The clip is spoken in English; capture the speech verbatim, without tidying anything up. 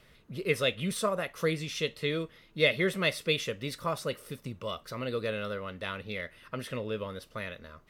is like, you saw that crazy shit too? Yeah, here's my spaceship. These cost like fifty bucks. I'm going to go get another one down here. I'm just going to live on this planet now.